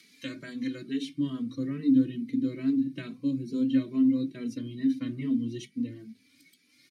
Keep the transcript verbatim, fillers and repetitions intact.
در بنگلادش ما همکارانی داریم که دارند ده‌ها هزار جوان را در زمینه فنی آموزش می‌دهند.